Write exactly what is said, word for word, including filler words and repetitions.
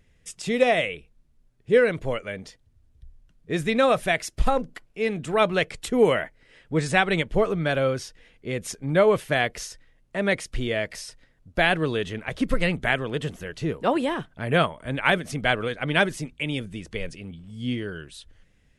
Today, here in Portland, is the NoFX Punk in Drublic Tour, which is happening at Portland Meadows. It's NoFX, M X P X, Bad Religion. I keep forgetting Bad Religion's there, too. Oh, yeah. I know. And I haven't seen Bad Religion. I mean, I haven't seen any of these bands in years.